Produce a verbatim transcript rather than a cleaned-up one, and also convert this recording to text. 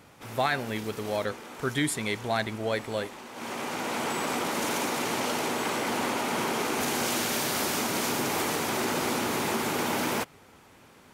violently with the water, producing a blinding white light.